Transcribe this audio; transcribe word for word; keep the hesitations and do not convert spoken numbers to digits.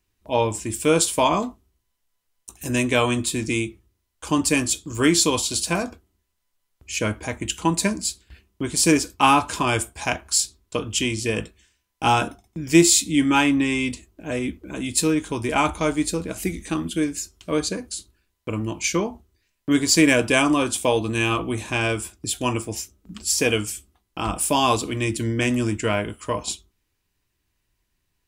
of the first file and then go into the Contents Resources tab, show package contents. We can see this archive packs.gz. Uh, this you may need a, a utility called the archive utility. I think it comes with O S X, but I'm not sure. And we can see in our downloads folder now we have this wonderful set of uh, files that we need to manually drag across.